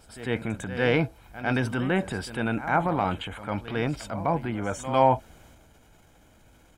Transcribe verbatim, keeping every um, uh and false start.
taken today and is the latest in an avalanche of complaints about the U S law